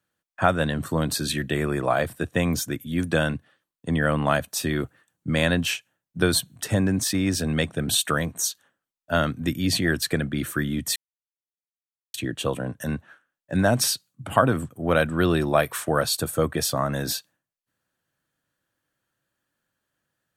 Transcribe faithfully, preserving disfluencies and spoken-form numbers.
how that influences your daily life, the things that you've done in your own life to manage those tendencies and make them strengths, um, the easier it's going to be for you to, to your children. And, and that's part of what I'd really like for us to focus on is